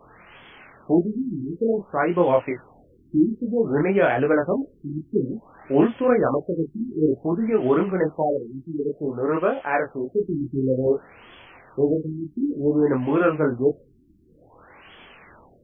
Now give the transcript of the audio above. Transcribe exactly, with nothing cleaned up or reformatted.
பொதுவில் சைபர் ஆபீஸ் திருச்சிய இணைய அலுவலகம் மற்றும் உள்துறை அமைச்சகத்தில் ஒரு புதிய ஒருங்கிணைப்பாளர் இடத்தை நிறுவ அரசு ஒப்புக்கொண்டுள்ளது. ஏதேனும் மீறல்கள்